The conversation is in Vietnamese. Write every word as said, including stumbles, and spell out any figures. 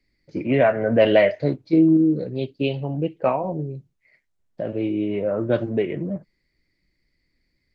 Chỉ rành Đà Lạt thôi chứ ở Nha Trang không biết có không nha. Tại vì ở gần biển á.